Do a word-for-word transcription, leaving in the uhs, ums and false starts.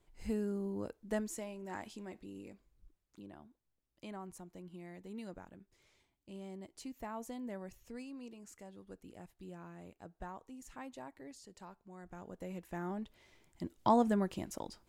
who, them saying that he might be, you know, in on something here. They knew about him. In two thousand, there were three meetings scheduled with the F B I about these hijackers to talk more about what they had found, and all of them were canceled.